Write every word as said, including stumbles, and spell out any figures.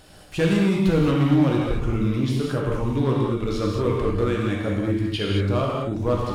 Fjalimit nominori për kryeministër ka përfunduar duke prezantuar për drejtën e kabinetit qeveritar, ku vartë